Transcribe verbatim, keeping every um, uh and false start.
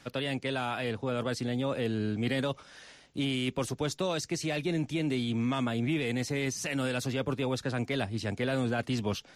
en que la, el jugador brasileño, el Mineiro. Y, por supuesto, es que si alguien entiende y mama y vive en ese seno de la Sociedad Deportiva Huesca es Anquela, y si Anquela nos da atisbos